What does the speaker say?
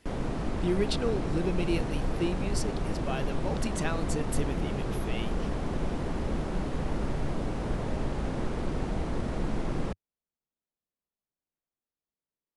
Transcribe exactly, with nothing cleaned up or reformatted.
The original Live Immediately theme music is by the multi-talented Timothy McPhee.